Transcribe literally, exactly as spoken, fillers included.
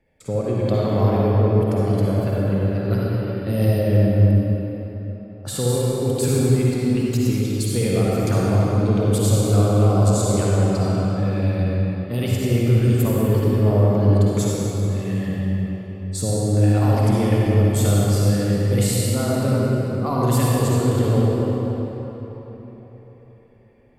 Står utan Mario och utan liknande förändringar. Så otroligt viktig spelare för Kalmar under de säsongerna och alla säsonger han varit här. En riktig publikfavorit i har blivit också. Som alltid ger hundra procent bäst. Aldrig sett någon som lika bra.